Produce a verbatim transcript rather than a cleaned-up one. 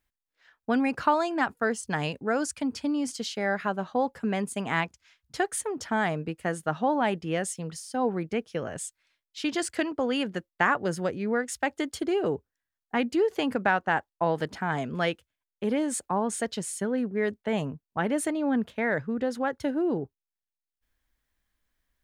When recalling that first night, Rose continues to share how the whole commencing act took some time because the whole idea seemed so ridiculous. She just couldn't believe that that was what you were expected to do. I do think about that all the time. Like, it is all such a silly, weird thing. Why does anyone care who does what to who?